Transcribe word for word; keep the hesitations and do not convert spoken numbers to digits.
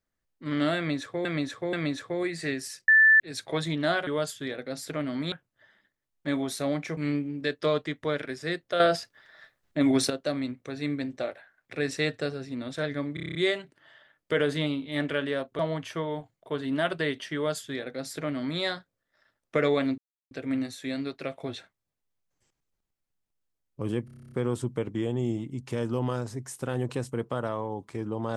Uno de mis, ho- de mis, ho- de mis hobbies es, es cocinar. Yo voy a estudiar gastronomía. Me gusta mucho mm, de todo tipo de recetas. Me gusta también pues inventar recetas así no salgan bien. Pero sí, en realidad puedo mucho cocinar. De hecho, iba a estudiar gastronomía. Pero bueno, terminé estudiando otra cosa. Oye, pero súper bien. ¿Y, y qué es lo más extraño que has preparado? ¿Qué es lo más